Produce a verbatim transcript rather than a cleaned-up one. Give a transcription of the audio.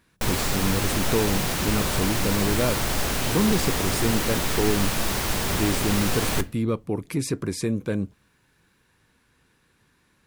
pues me resultó una absoluta novedad. ¿Dónde se presentan o, desde mi perspectiva, por qué se presentan